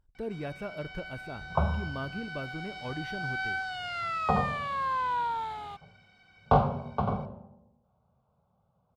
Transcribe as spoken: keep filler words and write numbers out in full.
तर याचा अर्थ असा की मागील बाजूने ऑडिशन होते.